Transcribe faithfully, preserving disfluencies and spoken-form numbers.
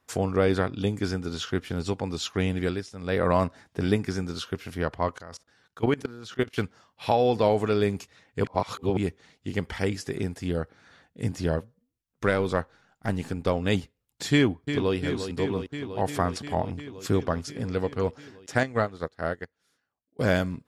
fundraiser. Link is in the description. It's up on the screen. If you're listening later on, the link is in the description for your podcast. Go into the description, hold over the link. It'll go you. You can paste it into your into your browser, and you can donate to the Lighthouse in Dublin or fan supporting food banks in Liverpool. Ten grand is our target. Um,